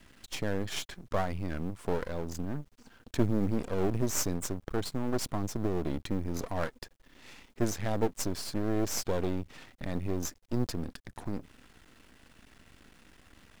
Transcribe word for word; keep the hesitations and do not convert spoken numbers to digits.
cherished by him for Elsner, to whom he owed his sense of personal responsibility to his art, his habits of serious study, and his intimate acquaintance